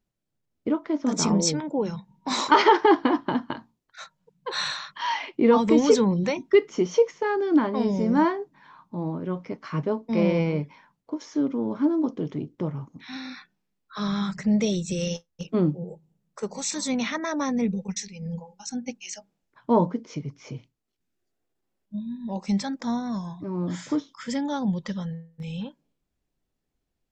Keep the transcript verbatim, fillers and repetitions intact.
이렇게 해서 저 지금 나오 침 고요. 아 이렇게 너무 식 좋은데? 그치. 식사는 어. 아니지만 어 이렇게 어. 가볍게 코스로 하는 것들도 있더라고. 아, 근데 이제 응. 뭐 그 코스 중에 하나만을 먹을 수도 있는 건가? 선택해서? 어 그치, 그치. 음, 어, 괜찮다. 어 코스 그 생각은 못 해봤네.